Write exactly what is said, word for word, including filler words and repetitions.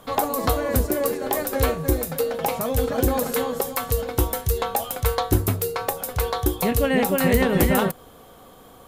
Miércoles de cumpleaños,